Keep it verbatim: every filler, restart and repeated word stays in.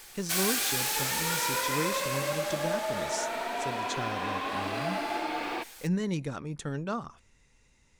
His lordship got in a situation with the tobacconist, said the childlike man, and then he got me turned off.